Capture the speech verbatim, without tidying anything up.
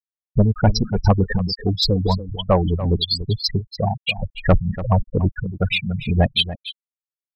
Democratic Republicans also won control of legislative branch of government after the Congressional election.